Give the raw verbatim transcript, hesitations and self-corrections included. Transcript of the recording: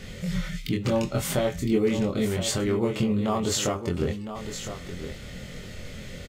You don't affect the original image, so you're working non-destructively.